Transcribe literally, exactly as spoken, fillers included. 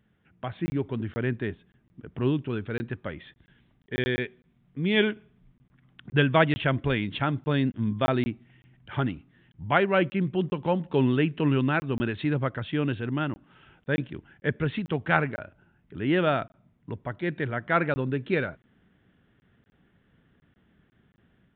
pasillos con diferentes productos de diferentes países. Eh, miel del Valle Champlain, Champlain Valley Honey. buy right king punto com con Leighton Leonardo, merecidas vacaciones, hermano. Thank you. Expresito Carga, que le lleva los paquetes, la carga donde quiera.